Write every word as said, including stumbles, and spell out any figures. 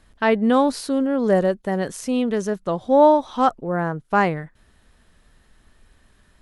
I'd no sooner lit it than it seemed as if the whole hut were on fire.